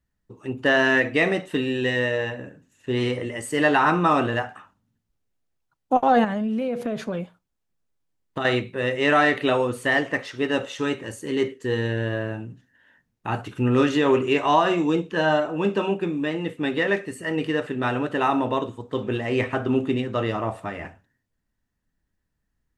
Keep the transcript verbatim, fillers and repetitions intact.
انت جامد في ال في الأسئلة العامة ولا لأ؟ اه يعني ليه فيها شوية. طيب، آه، ايه رأيك لو سألتك شو كده في شوية أسئلة آه، على التكنولوجيا والاي اي، وانت وانت ممكن بما ان في مجالك تسألني كده في المعلومات العامة برضو في الطب اللي اي حد ممكن يقدر يعرفها يعني.